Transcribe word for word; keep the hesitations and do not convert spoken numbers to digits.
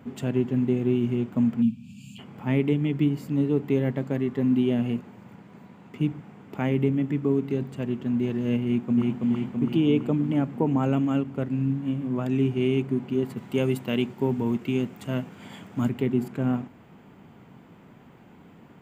अच्छा रिटर्न दे रही है कंपनी। फ्राइडे में भी इसने जो तेरह टका रिटर्न दिया है, फिर फ्राइडे में भी बहुत ही अच्छा रिटर्न दे रहे हैं कंपनी कंपनी क्योंकि ये कंपनी आपको माला माल करने वाली है, क्योंकि ये सत्ताईस तारीख को बहुत ही अच्छा मार्केट इसका